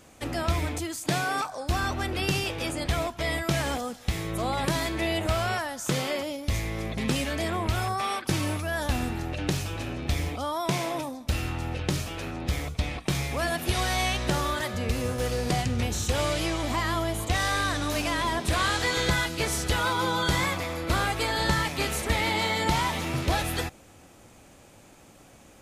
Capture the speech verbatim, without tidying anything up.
Going too slow, what we need is an open road. four hundred horses, you need a little room to run. Oh, well, if you ain't gonna do it, let me show you how it's done. We got driving like it's stolen, parking like it's rented. What's the